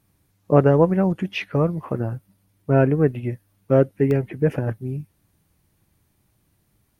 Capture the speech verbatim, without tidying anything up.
آدما میرن اونجا چیکار میکنن؟ معلومه دیگه، باید بگم که بفهمی